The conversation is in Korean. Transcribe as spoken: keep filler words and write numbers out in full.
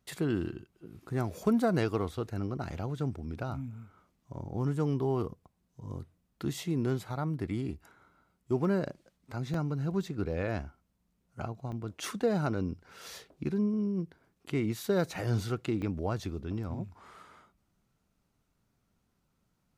를 그냥 혼자 내걸어서 되는 건 아니라고 저는 봅니다. 음. 어, 어느 정도 어, 뜻이 있는 사람들이 요번에 당신이 한번 해보지 그래 라고 한번 추대하는 이런 게 있어야 자연스럽게 이게 모아지거든요. 음.